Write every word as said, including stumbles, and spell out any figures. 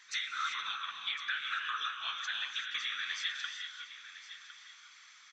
ചെയ്യുന്നതാണ് ഈ ഡൺ എന്നുള്ള ഓപ്ഷനിൽ ക്ലിക്ക് ചെയ്തതിന് ശേഷം